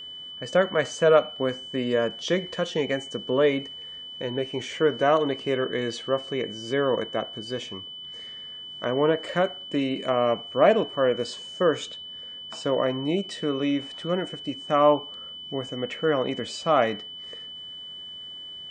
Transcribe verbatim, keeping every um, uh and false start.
I start my setup with the uh, jig touching against the blade and making sure the dial indicator is roughly at zero at that position. I want to cut the uh, bridle part of this first, so I need to leave two hundred fifty thou worth of material on either side.